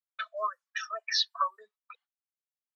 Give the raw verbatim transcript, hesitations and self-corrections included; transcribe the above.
torrid tricks permitted.